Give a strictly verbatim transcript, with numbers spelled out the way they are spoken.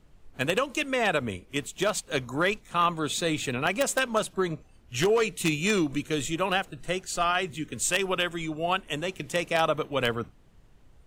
And they don't get mad at me. It's just a great conversation. And I guess that must bring joy to you because you don't have to take sides. You can say whatever you want, and they can take out of it whatever